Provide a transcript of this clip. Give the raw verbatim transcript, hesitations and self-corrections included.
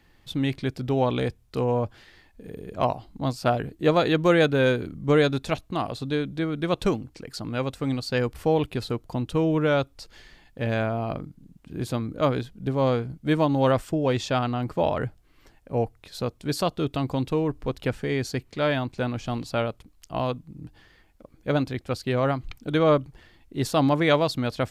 som gick lite dåligt och ja, man så här, jag, var, jag började, började tröttna. Alltså det, det, det var tungt liksom. Jag var tvungen att säga upp folk, jag sa upp kontoret. Eh, liksom, ja, det var, vi var några få i kärnan kvar. Och så att vi satt utan kontor på ett café i Sickla egentligen och kände så här att ja, jag vet inte riktigt vad jag ska göra. Det var i samma veva som jag träffade